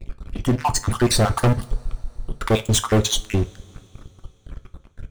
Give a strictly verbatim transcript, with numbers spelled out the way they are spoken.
He did not increase our company, but kept his greatest speed.